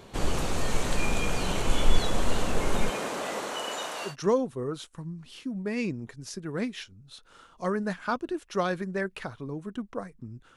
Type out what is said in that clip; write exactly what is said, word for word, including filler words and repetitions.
Drovers, from humane considerations, are in the habit of driving their cattle over to Brighton